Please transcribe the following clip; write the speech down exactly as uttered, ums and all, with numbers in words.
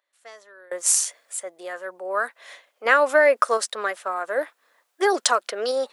"Feathers," said the other boar, now very close to my father. "They'll talk to me,